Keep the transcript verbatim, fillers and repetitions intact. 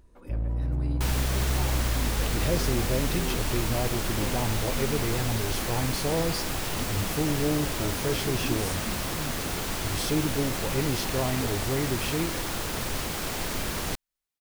It has the advantage of being able to be done whatever the animal's frame size in full wool or freshly shorn. It is suitable for any strain or breed of sheep